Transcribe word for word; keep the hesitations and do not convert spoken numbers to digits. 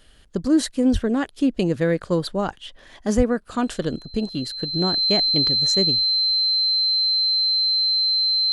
The Blueskins were not keeping a very close watch, as they were confident the Pinkies could not get into the city.